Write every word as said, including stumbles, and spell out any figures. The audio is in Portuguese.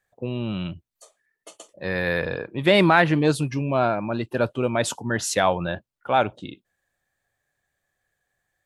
com... É, me vem a imagem mesmo de uma, uma literatura mais comercial, né? Claro que